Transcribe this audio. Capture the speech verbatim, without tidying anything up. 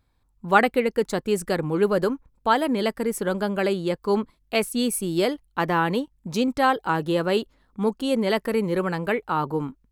வடகிழக்கு சத்தீஸ்கர் முழுவதும் பல நிலக்கரி சுரங்கங்களை இயக்கும் S E C L, Adani, Jindal ஆகியவை முக்கிய நிலக்கரி நிறுவனங்கள் ஆகும்.